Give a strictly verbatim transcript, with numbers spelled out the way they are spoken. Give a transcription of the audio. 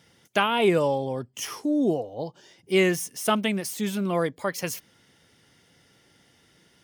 style or tool is something that Suzan-Lori Parks has